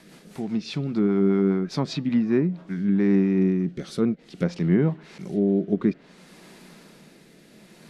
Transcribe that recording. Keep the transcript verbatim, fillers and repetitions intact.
pour mission de sensibiliser les personnes qui passent les murs aux, aux questions